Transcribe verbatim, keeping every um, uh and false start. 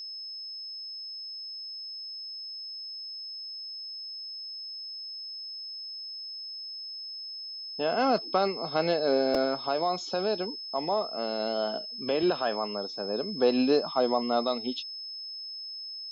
Ya evet, ben hani e, hayvan severim ama e, belli hayvanları severim. Belli hayvanlardan hiç